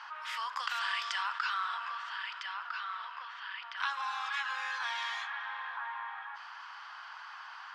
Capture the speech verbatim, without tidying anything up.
Vocalfy dot com. Vocalfy dot com. I won't ever let